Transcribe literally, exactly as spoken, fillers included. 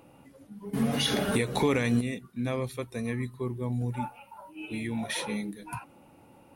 yakoranye n'abafatanyabikorwa muri uyu mushinga